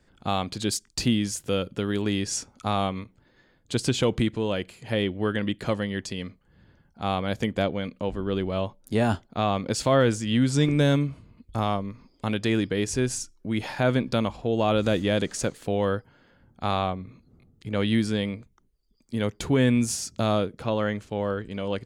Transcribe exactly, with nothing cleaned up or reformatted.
um, to just tease the the release, um, just to show people like, hey, we're going to be covering your team. Um, and I think that went over really well. Yeah. Um, as far as using them um, on a daily basis, we haven't done a whole lot of that yet, except for, um, you know, using, you know, twins uh, coloring for, you know, like